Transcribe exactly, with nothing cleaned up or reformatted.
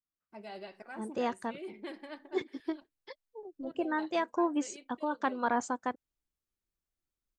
Agak-agak keras Nanti nggak akan sih? Mungkin Udah nggak nanti aku efase bis itu aku akan gitu. merasakan